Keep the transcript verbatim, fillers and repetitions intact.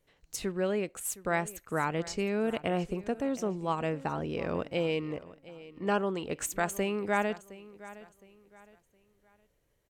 to really express to really gratitude. Express and I think that there's a lot of value in not only expressing gratitude,